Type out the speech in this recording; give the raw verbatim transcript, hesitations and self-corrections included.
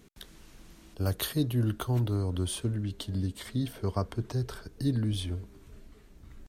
La crédule candeur de celui qui l'écrit fera peut-être illusion.